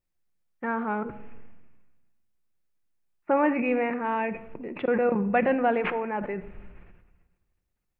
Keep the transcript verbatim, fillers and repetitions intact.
हाँ हाँ, समझ गई मैं। हाँ, छोटे बटन वाले फोन आते थे।